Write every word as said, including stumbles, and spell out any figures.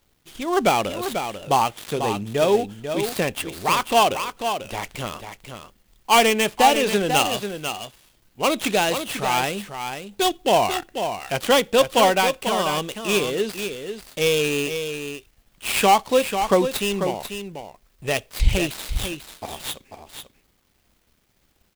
Hear about us, Hear about us. Box so Box they know, so they know we sent you. rock auto dot com. All right, and if that, right, isn't, if enough, that isn't enough, why don't you guys, don't try, you guys try Built Bar? Built Bar. That's right, Built Bar dot com is, is a, a chocolate, chocolate protein, protein bar, bar that tastes, that tastes awesome. awesome.